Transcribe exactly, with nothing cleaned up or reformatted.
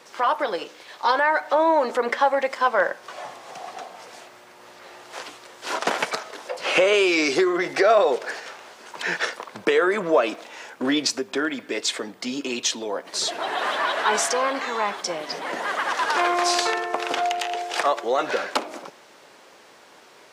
properly on our own from cover to cover. Hey, here we go. Barry White reads the dirty bits from D H Lawrence. I stand corrected. Oh, well, I'm done.